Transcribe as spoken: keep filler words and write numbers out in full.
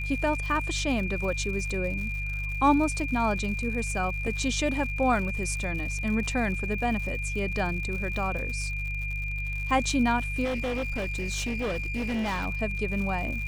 She felt half ashamed of what she was doing, almost acknowledging to herself that she should have borne with his sternness in return for the benefits he had done to her daughters. Had she not feared their reproaches, she would, even now, have given way.